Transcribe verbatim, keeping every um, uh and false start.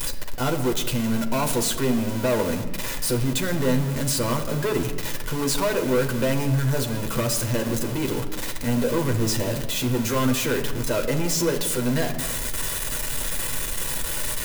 out of which came an awful screaming and bellowing. So he turned in and saw a Goody, who was hard at work banging her husband across the head with a beetle, and over his head she had drawn a shirt without any slit for the neck.